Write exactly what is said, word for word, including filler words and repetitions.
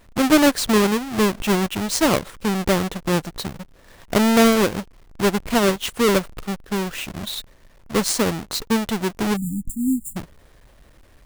and the next morning Lord George himself came down to Brotherton, and Mary, with a carriage full of precautions, was sent into the dwelling.